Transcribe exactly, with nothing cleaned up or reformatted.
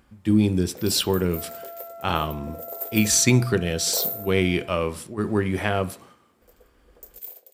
doing this this sort of um, asynchronous way of where, where you have